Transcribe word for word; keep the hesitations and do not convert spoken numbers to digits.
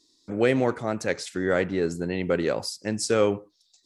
way more context for your ideas than anybody else. And so